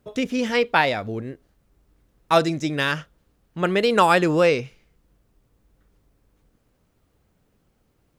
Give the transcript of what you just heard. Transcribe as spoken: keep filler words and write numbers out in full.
ที่พี่ให้ไปอ่ะบุญเอาจริงๆนะมันไม่ได้น้อยเลยเว้ย